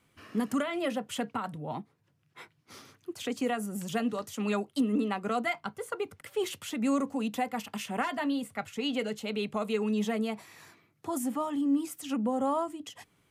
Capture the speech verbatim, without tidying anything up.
Naturalnie, że przepadło. Trzeci raz z rzędu otrzymują inni nagrodę, a ty sobie tkwisz przy biurku i czekasz, aż Rada Miejska przyjdzie do ciebie i powie uniżenie: pozwoli mistrz Borowicz